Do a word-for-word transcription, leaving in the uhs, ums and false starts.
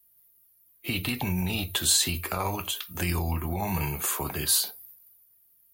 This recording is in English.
He didn't need to seek out the old woman for this.